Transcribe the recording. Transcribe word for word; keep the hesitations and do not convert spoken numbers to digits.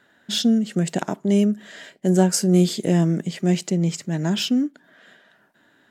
ich möchte abnehmen, dann sagst du nicht, ähm, ich möchte nicht mehr naschen,